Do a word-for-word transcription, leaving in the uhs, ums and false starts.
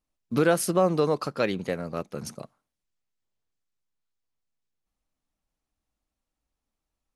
ブラスバンドの係みたいなのがあったんですか？